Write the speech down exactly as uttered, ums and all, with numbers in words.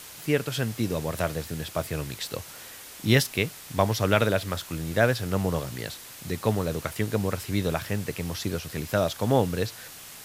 cierto sentido abordar desde un espacio no mixto. Y es que vamos a hablar de las masculinidades en no monogamias, de cómo la educación que hemos recibido la gente que hemos sido socializadas como hombres